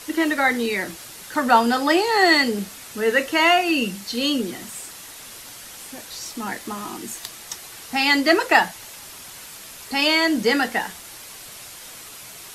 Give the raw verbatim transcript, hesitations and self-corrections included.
the kindergarten year. Corona Lynn with a K. Genius. Such smart moms. Pandemica. Pandemica.